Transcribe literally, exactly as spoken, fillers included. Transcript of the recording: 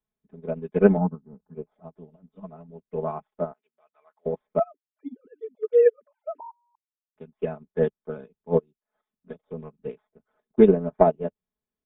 un grande terremoto che ha interessato una zona molto vasta che va dalla costa Gaziantep e poi verso nord-est. Quella è una fase